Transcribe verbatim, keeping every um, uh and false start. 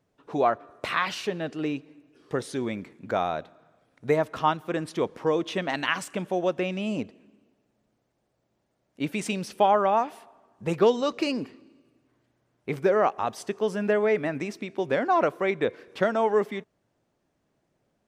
who are passionately pursuing God. They have confidence to approach Him and ask Him for what they need. If He seems far off, they go looking. If there are obstacles in their way, man, these people, they're not afraid to turn over a few